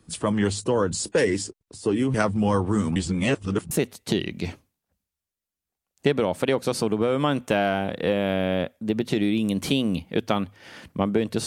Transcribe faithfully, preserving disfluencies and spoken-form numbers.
from your storage space, so you have more room using it. Sitt tyg. Det är bra, för det är också så, då behöver man inte, eh, det betyder ju ingenting, utan man behöver inte